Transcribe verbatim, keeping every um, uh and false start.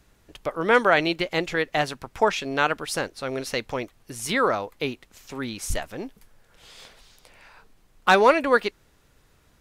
But remember, I need to enter it as a proportion, not a percent. So I'm going to say zero point zero eight three seven. I wanted to work it